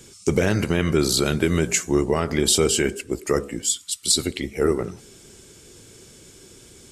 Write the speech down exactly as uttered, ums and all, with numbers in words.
The band members and image were widely associated with drug use, specifically heroin.